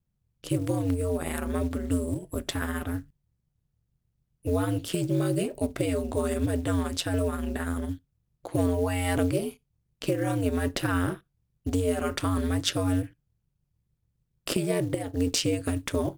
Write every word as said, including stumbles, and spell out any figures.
ki bomgi owero ma bulu otara wang kic magi opeyo goyo madongo calo wang dano kun owerogi ki rangi matar dyere oton macol kic adek gitye ka tuk